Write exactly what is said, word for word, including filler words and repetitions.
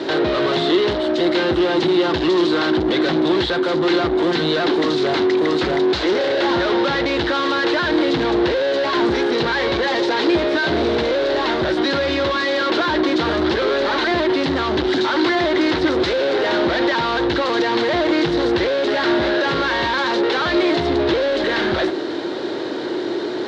Chega drag ya blusa, mega pusha kabula kumi ya kuza, kuza. Nobody come and tell me no. This is my best, I need something. That's the way you want your body control. I'm ready now, I'm ready to stay down. When the hot cold, I'm ready to stay down.